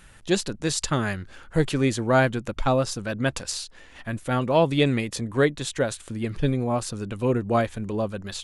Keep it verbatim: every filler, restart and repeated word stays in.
Just at this time Hercules arrived at the palace of Admetus, and found all the inmates in great distress for the impending loss of the devoted wife and beloved mistress.